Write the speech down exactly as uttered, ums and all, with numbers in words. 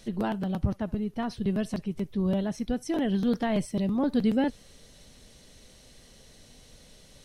riguarda la portabilità su diverse architetture, la situazione risulta essere molto diversa